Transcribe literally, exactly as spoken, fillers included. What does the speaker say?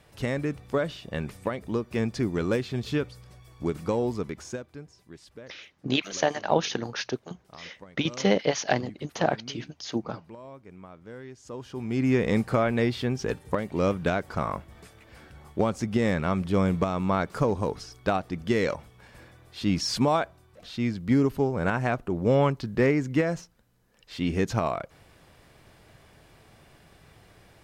Candid, fresh, and frank look into relationships with goals of acceptance, respect. Neben seinen Ausstellungsstücken biete es einen interaktiven Zugang. Blog and my various social media incarnations at frank love dot com. Once again, I'm joined by my co-host, Doctor Gail. She's smart, she's beautiful, and I have to warn today's guest, she hits hard.